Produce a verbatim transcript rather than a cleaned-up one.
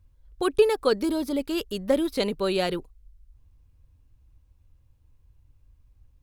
పుట్టిన కొద్ది రోజులకే ఇద్దరూ చనిపోయారు.